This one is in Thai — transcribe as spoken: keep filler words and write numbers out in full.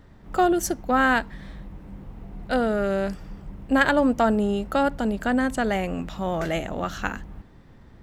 ก็รู้สึกว่าเอ่อณอารมณ์ตอนนี้ก็ตอนนี้ก็น่าจะแรงพอแล้วอะค่ะ